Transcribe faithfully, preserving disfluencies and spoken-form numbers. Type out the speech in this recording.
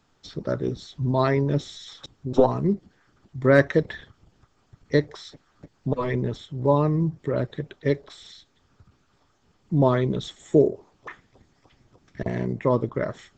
So that is minus one bracket x minus one bracket x minus four, and draw the graph.